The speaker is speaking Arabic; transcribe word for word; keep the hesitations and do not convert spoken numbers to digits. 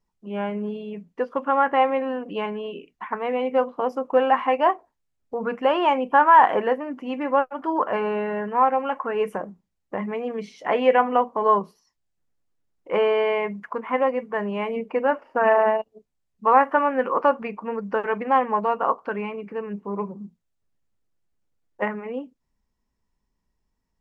يعني بتدخل فاهمة تعمل يعني حمام، يعني كده بتخلصوا كل حاجة. وبتلاقي يعني فاهمة لازم تجيبي برضو آه نوع رملة كويسة، فاهماني؟ مش أي رملة وخلاص. آه بتكون حلوة جدا يعني كده. ف بضاعة تمن القطط بيكونوا متدربين على الموضوع ده أكتر يعني كده من صغرهم، فاهماني؟